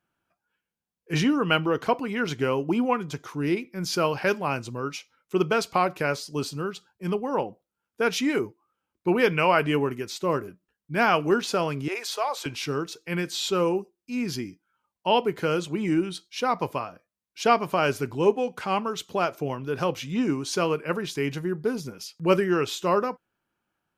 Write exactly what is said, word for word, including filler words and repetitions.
As you remember, a couple of years ago, we wanted to create and sell headlines merch for the best podcast listeners in the world. That's you. But we had no idea where to get started. Now we're selling Yay Sausage shirts, and it's so easy. All because we use Shopify. Shopify is the global commerce platform that helps you sell at every stage of your business. Whether you're a startup